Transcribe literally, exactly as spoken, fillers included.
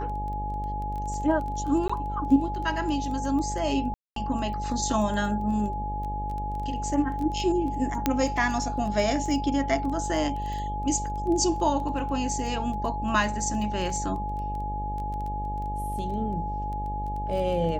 Muito, muito vagamente, mas eu não sei como é que funciona. Queria que você aproveitar a nossa conversa e queria até que você me explicasse um pouco para eu conhecer um pouco mais desse universo. Sim. É,